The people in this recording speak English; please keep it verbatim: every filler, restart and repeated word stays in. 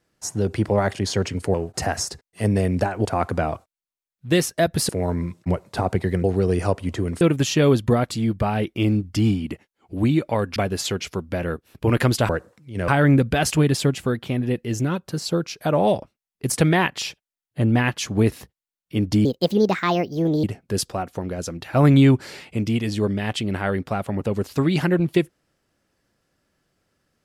the people are actually searching for a test. And then that will talk about this episode form, what topic you're going to will really help you to inform. Episode of the show is brought to you by Indeed. We are by the search for better. But when it comes to you know, hiring, the best way to search for a candidate is not to search at all. It's to match and match with Indeed. If you need to hire, you need this platform, guys. I'm telling you, Indeed is your matching and hiring platform with over three hundred fifty